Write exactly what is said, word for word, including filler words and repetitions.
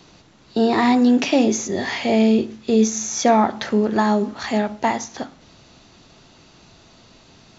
In any case, he is sure to love her best.